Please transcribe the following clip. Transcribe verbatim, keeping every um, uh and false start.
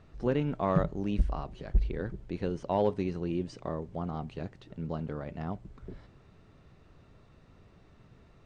splitting our leaf object here, because all of these leaves are one object in Blender right now.